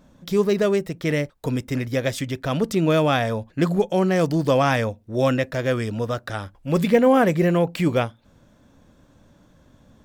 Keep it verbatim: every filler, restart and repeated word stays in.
kiuthaitha witikire kumitiniria gacunji ka muting'oe wayo niguo onayo thutha wayo wonekage wi muthaka. Muthigano waregire no kiuga